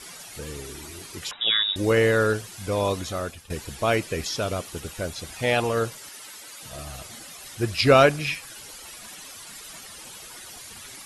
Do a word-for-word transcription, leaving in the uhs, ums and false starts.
They explain where dogs are to take a bite. They set up the defensive handler. Uh, the judge